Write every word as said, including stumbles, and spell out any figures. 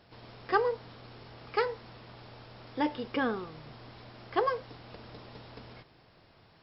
Come on. Come. Lucky, come. Come on.